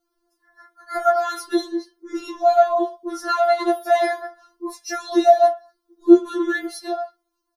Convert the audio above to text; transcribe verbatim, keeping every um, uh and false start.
Her husband, meanwhile, was having an affair with Juliet Lubomirska,